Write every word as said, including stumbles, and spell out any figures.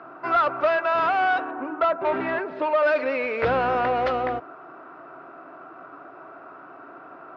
La pena da comienzo la alegría.